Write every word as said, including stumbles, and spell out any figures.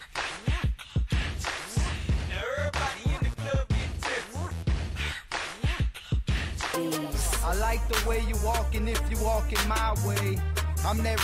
Everybody in the club get tipsy. I like the way you walking if you walking my way. I'm that